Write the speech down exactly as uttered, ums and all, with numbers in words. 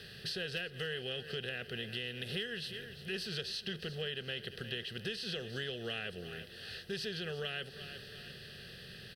says that very well could happen again. Here's this is a stupid way to make a prediction, but this is a real rivalry. This isn't a rival.